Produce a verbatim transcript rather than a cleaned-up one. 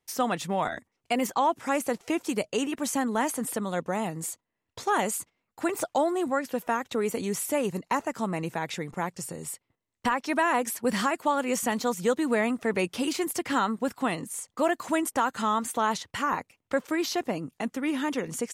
so much more. And is all priced at fifty to eighty percent less than similar brands. Plus, Quince only works with factories that use safe and ethical manufacturing practices. Pack your bags with high-quality essentials you'll be wearing for vacations to come with Quince. Go to quince.com slash pack for free shipping and three sixty